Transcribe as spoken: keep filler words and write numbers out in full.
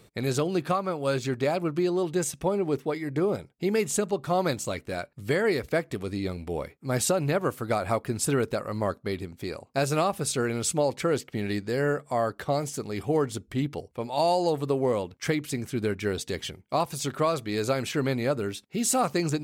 And his only comment was, your dad would be a little disappointed with what you're doing. He made simple comments like that, very effective with a young boy. My son never forgot how considerate that remark made him feel. As an officer in a small tourist community, there are constantly hordes of people from all over the world traipsing through their jurisdiction. Officer Crosby, as I'm sure many others, he saw things that